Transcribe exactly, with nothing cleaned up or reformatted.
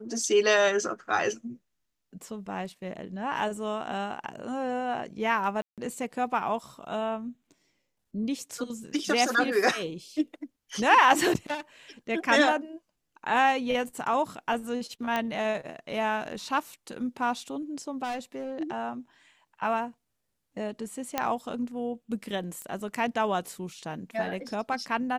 Und die Seele ist auf Reisen. Zum Beispiel, ne? Also, äh, äh, ja, aber dann ist der Körper auch ähm, nicht zu nicht sehr viel Höhe. Fähig. Ne? Also, der, der kann ja. dann äh, jetzt auch, also ich meine, er, er schafft ein paar Stunden zum Beispiel, mhm. ähm, aber äh, das ist ja auch irgendwo begrenzt, also kein Dauerzustand, ja, weil der ich, Körper ich, kann dann